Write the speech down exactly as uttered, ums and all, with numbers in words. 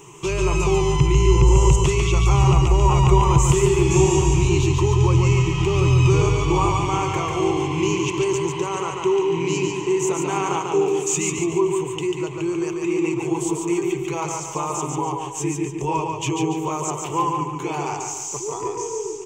Après l'amour mis au prestige à la mort, quand la cérémonie, j'ai côtoyé des gueules, peuple noir, macaroni, j'pèse mon d'anatomie et ça n'a pas. Si pour eux faut qu'il de la demeure, les gros sont efficaces face à moi, c'est des propres Joe face à Franck Lucas.